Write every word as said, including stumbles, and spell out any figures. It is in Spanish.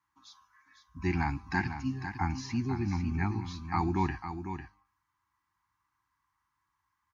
de la Antártida han sido denominados aurora.